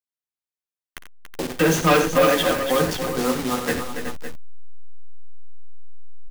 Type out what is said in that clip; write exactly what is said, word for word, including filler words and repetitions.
Deshalb war ich erfreut zu hören,